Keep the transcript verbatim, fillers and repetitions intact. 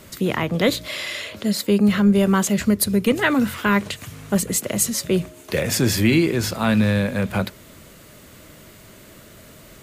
Wie eigentlich. Deswegen haben wir Marcel Schmidt zu Beginn einmal gefragt, was ist der S S W? Der S S W ist eine Partei.